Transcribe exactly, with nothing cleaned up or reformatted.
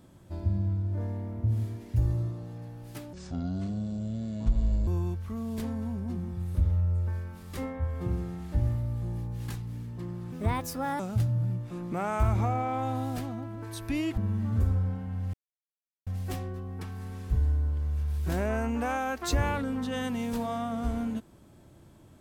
That's why my heart speaks, and I challenge anyone